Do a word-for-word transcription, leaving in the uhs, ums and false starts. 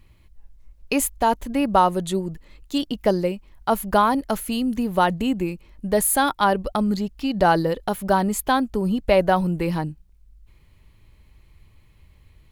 ਇਸ ਤੱਥ ਦੇ ਬਾਵਜੂਦ ਕਿ ਇਕੱਲੇ ਅਫ਼ਗ਼ਾਨ ਅਫੀਮ ਦੀ ਵਾਢੀ ਦੇ ਦਸਾਂ ਅਰਬ ਅਮਰੀਕੀ ਡਾਲਰ ਅਫ਼ਗ਼ਾਨਿਸਤਾਨ ਤੋਂ ਹੀ ਪੈਦਾ ਹੁੰਦੇ ਹਨ।